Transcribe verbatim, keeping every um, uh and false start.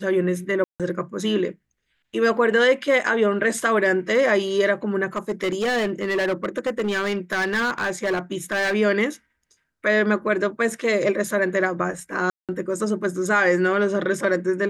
aviones de lo más cerca posible. Y me acuerdo de que había un restaurante, ahí era como una cafetería en, en el aeropuerto que tenía ventana hacia la pista de aviones, pero me acuerdo pues que el restaurante era bastante costoso, pues tú sabes, ¿no? Los restaurantes del